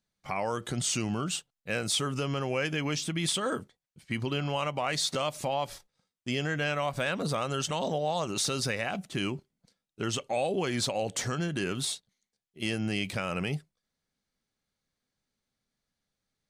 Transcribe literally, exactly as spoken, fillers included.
power consumers and serve them in a way they wish to be served. If people didn't want to buy stuff off the internet, off Amazon, there's no law that says they have to. There's always alternatives in the economy.